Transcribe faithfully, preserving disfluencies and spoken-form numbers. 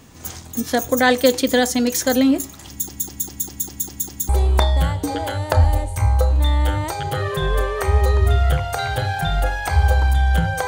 इन सबको डाल के अच्छी तरह से मिक्स कर लेंगे।